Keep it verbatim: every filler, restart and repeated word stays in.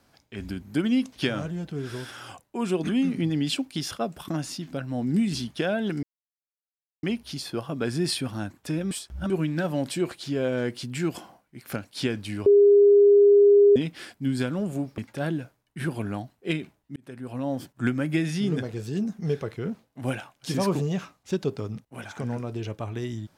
Et de Dominique. Salut à tous les autres. Aujourd'hui, une émission qui sera principalement musicale, mais qui sera basée sur un thème, sur une aventure qui a, qui dure, enfin qui a duré. Nous allons vous Métal Hurlant. Et Métal Hurlant, le magazine. Le magazine, mais pas que. Voilà. Qui va revenir cet automne. Voilà. Parce qu'on en a déjà parlé